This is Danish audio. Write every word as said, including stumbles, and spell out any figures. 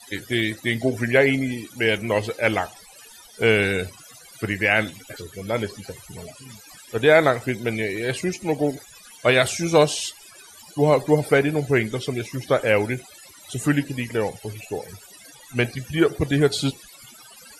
det, det, det er en god film. Jeg er enig med, at den også er lang. Øh, fordi det er, altså, den er næsten tre timer lang. Så det er en lang film, men jeg, jeg synes, den er god. Og jeg synes også, du har, du har fat i nogle pointer, som jeg synes, der er ærgerligt. Selvfølgelig kan de ikke lave om på historien. Men de bliver på det her tid,